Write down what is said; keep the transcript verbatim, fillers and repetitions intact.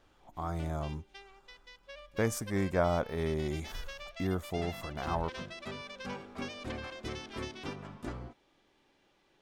I am basically got a earful for an hour.